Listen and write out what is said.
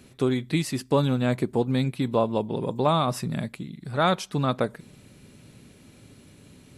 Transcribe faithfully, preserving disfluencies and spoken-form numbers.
ktorý ty si splnil nejaké podmienky, bla bla bla bla, asi nejaký hráč tu na tak